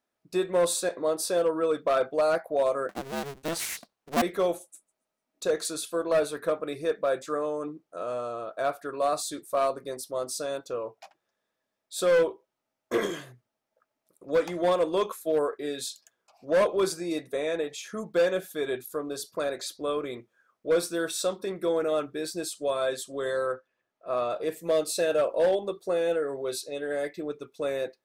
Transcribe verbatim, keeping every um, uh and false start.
did Monsanto really buy Blackwater? And this Waco, Texas fertilizer company hit by drone uh, after lawsuit filed against Monsanto. So what you want to look for is, what was the advantage? Who benefited from this plant exploding? Was there something going on business-wise where uh, if Monsanto owned the plant or was interacting with the plant,